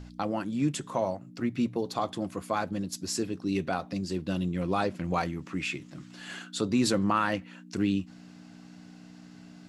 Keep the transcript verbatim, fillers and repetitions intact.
I want you to call three people, talk to them for five minutes specifically about things they've done in your life and why you appreciate them. So these are my three